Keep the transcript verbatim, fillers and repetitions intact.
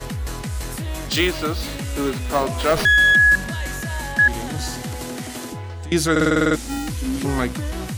Jesus, who is called Just. These are like